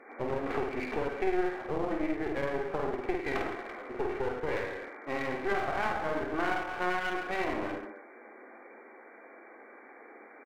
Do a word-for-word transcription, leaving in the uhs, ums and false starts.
And then put your strap here, or use it as part of the kitchen to put stuff there. And throughout the house, I have this nice fine paneling.